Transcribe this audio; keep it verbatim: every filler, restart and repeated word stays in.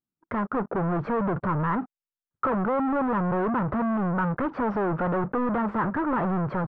Cá cược của người chơi được thỏa mãn. Cổng game luôn làm mới bản thân mình bằng cách trau dồi và đầu tư đa dạng các loại hình trò